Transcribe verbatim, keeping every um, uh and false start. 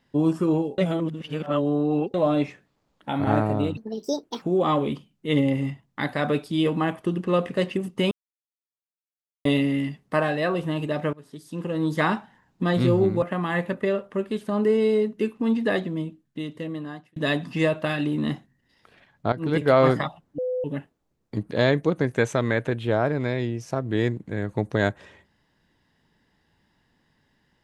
Uso é o relógio. A marca Ah, dele é Huawei. É, acaba que eu marco tudo pelo aplicativo. Tem paralelos, né, que dá para você sincronizar, mas eu uhum. gosto da marca pela, por questão de, de comodidade mesmo, de terminar a atividade que já tá ali, né? Ah, que Não ter que legal. passar por lugar. É importante ter essa meta diária, né? E saber, é, acompanhar.